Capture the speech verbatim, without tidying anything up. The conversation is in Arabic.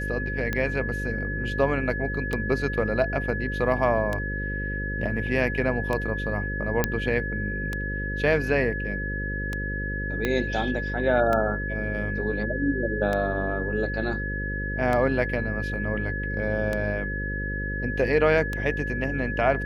تقضي فيها اجازة، بس مش ضامن انك ممكن تنبسط ولا لأ. فدي بصراحة يعني فيها كده مخاطرة بصراحة. فانا برضو شايف ان شايف زيك يعني. طب ايه، انت عندك حاجة أم، تقولها لي ولا اقول لك انا؟ اقول لك انا مثلا اقول لك أم، انت ايه رأيك في حتة ان احنا، انت عارف